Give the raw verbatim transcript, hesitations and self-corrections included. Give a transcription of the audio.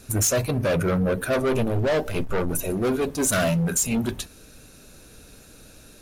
the second bedroom were covered in a wallpaper with a livid design that seemed to